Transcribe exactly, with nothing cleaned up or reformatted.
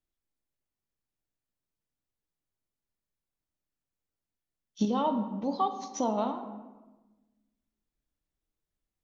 Ya bu hafta